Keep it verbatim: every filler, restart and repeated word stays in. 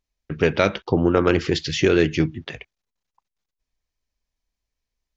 interpretat com una manifestació de Júpiter.